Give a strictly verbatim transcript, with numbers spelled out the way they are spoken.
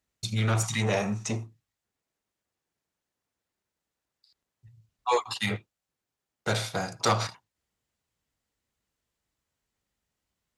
sui nostri denti. Ok, perfetto.